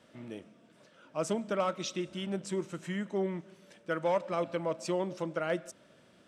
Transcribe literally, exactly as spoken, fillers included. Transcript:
Als Unterlage steht Ihnen zur Verfügung der Wortlaut der Motion vom dreizehnten